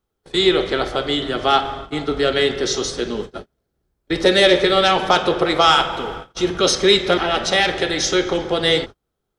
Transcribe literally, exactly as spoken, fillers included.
È vero che la famiglia va indubbiamente sostenuta. Ritenere che non è un fatto privato, circoscritto alla cerchia dei suoi componenti,